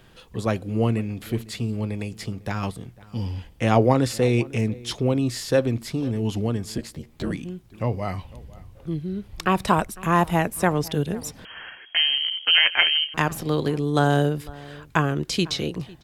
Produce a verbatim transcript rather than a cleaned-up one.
was like one in fifteen, one in eighteen thousand. Mm. And I want to say in twenty seventeen, it was one in sixty-three. Oh, wow. Mm-hmm. I've taught, I've had several students. Absolutely love um, teaching